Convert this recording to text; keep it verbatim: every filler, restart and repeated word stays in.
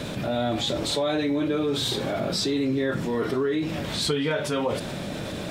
Um, sliding windows, uh, seating here for three. So you got uh, what?